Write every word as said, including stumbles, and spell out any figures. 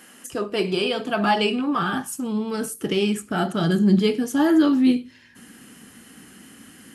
que eu peguei, eu trabalhei no máximo umas três, quatro horas no dia, que eu só resolvi